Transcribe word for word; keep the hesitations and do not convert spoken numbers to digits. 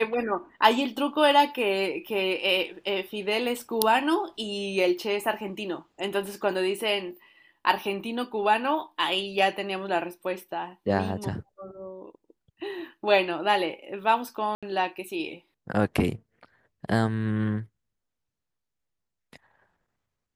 Bueno, ahí el truco era que, que eh, eh, Fidel es cubano y el Che es argentino. Entonces cuando dicen argentino-cubano, ahí ya teníamos la respuesta. Ni Ya, ya. modo. Bueno, dale, vamos con la que sigue. Ok. Am,